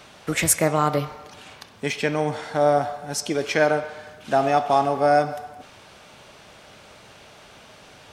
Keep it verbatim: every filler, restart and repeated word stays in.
české vlády. Ještě jednou hezký večer, dámy a pánové.